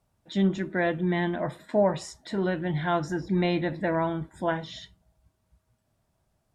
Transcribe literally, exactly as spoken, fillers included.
Gingerbread men are forced to live in houses made of their own flesh.